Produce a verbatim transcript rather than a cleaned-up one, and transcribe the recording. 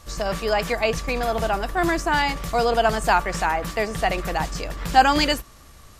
So if you like your ice cream a little bit on the firmer side or a little bit on the softer side, there's a setting for that too. Not only does